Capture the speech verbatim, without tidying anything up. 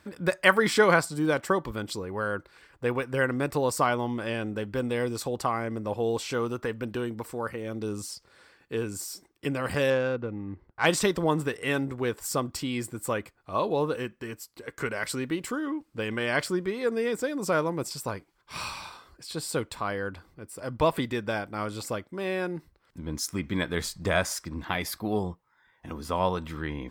the, every show has to do that trope eventually, where they went they're in a mental asylum and they've been there this whole time, and the whole show that they've been doing beforehand is is in their head. And I just hate the ones that end with some tease that's like, oh well, it it's it could actually be true. They may actually be in the insane asylum. It's just like, it's just so tired. It's uh, Buffy did that, and I was just like, man, they've been sleeping at their desk in high school, and it was all a dream.